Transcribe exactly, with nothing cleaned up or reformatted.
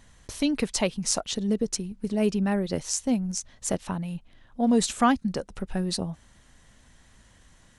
"Think of taking such a liberty with Lady Meredith's things," said Fanny, almost frightened at the proposal.